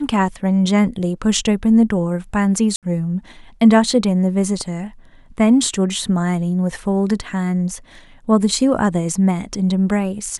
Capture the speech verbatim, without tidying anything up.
Catherine gently pushed open the door of Pansy's room and ushered in the visitor, then stood smiling with folded hands, while the two others met and embraced.